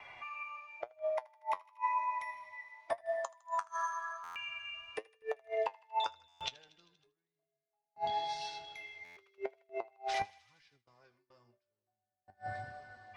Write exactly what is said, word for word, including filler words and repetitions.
Gentle breeze from hushed by mountains.